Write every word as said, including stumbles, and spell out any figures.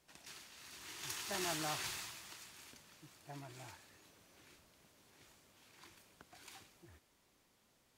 استمع الله استمع الله